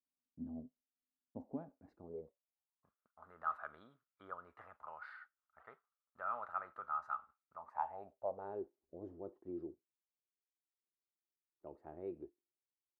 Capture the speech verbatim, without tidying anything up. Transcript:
Non. Pourquoi? Parce qu'on est... On est dans la famille et on est très proches. OK? D'un, on travaille tous ensemble. Donc, ça règle pas mal. On se voit tous les jours. Donc, ça règle